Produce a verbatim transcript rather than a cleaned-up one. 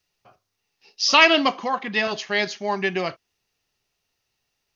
Simon McCorkadale transformed into a